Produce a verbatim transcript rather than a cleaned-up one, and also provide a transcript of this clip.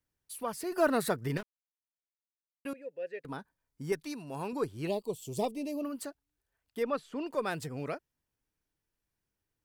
श्वासै गर्न सक्दिनँ। मेरो यो बजेटमा यति महँगो हिराको सुझाउ दिँदै हुनुहुन्छ? के म सुनको मान्छे हुँ र?